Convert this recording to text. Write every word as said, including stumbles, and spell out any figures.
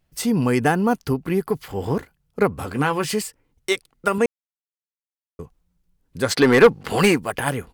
छिः मैदानमा थुप्रिएको फोहोर र भग्नावशेष एकदमै जसले मेरो भुँडी बटार्यो।